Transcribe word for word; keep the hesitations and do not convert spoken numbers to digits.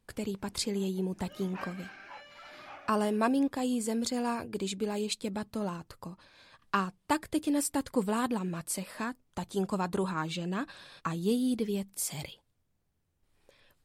který patřil jejímu tatínkovi. Ale maminka jí zemřela, když byla ještě batolátko. A tak teď na statku vládla Macecha, tatínkova druhá žena, a její dvě dcery.